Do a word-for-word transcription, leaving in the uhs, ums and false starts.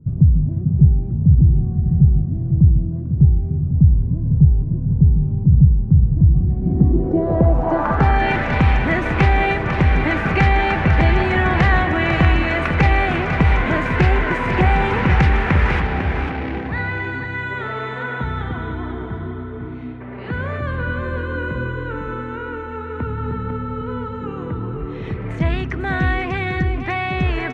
Take my hand, babe.